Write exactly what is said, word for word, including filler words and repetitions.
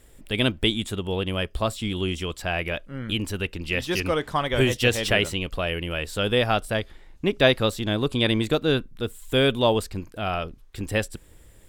they're going to beat you to the ball anyway, plus you lose your tagger mm. into the congestion. You just got to kind of go who's just chasing a player anyway. So they're hard to tag. Nick Daicos, you know, looking at him, he's got the, the third lowest con, uh, contested